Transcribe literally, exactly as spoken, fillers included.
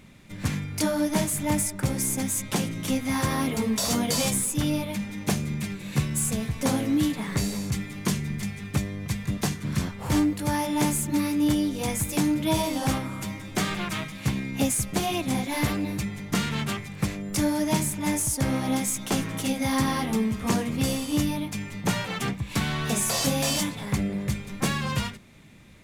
Todas las cosas que quedaron por decir se dormirán junto a las manillas de un reloj. Esperarán todas las horas que quedaron por vivir. Esperarán.